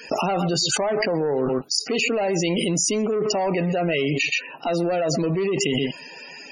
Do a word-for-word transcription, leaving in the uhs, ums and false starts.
have the striker role, specializing in single target damage as well as mobility.